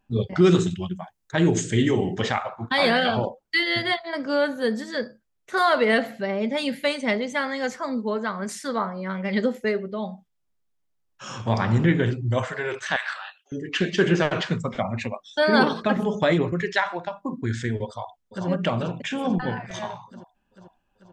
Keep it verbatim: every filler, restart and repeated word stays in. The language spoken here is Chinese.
那个鸽子很多，对吧？它又肥又不下不怕人，然哎呀，后对对对，那个鸽子就是特别肥，它一飞起来就像那个秤砣长了翅膀一样，感觉都飞不动。哇，您这个描述真是太可爱了，确确实像秤砣长了翅膀。真的，所以我当时都怀疑，我说这家伙它会不会飞？我靠，我怎么长得这么胖？